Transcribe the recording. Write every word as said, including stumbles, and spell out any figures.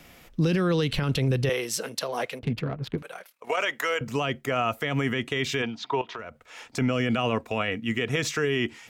literally counting the days until I can teach her how to scuba dive. What a good like uh, family vacation school trip to Million Dollar Point. You get history,